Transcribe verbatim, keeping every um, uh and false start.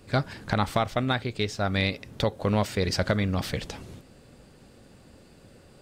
Kanaaf faarfannaa kee keessaa mee tokko nu affeeri, isa kamiin nu affeerta?